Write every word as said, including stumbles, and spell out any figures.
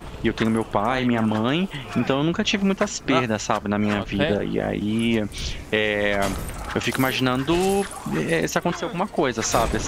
E eu tenho meu pai, minha mãe, então eu nunca tive muitas perdas, sabe, na minha okay. vida. E aí, é, eu fico imaginando é, se acontecer alguma coisa, sabe?